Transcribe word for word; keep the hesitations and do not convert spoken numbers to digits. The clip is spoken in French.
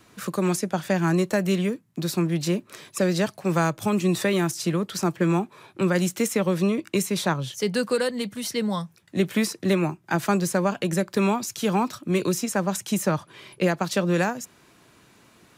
Il faut commencer par faire un état des lieux de son budget. Ça veut dire qu'on va prendre une feuille et un stylo, tout simplement. On va lister ses revenus et ses charges. Ces deux colonnes, les plus, les moins. Les plus, les moins, afin de savoir exactement ce qui rentre, mais aussi savoir ce qui sort. Et à partir de là...